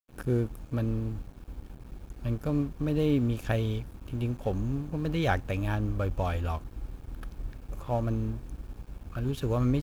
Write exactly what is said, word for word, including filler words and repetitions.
คือมันมันก็ไม่ได้มีใครจริงๆผมก็ไม่ได้อยากแต่งงานบ่อยๆหรอกพอมันมันรู้สึกว่ามันไม่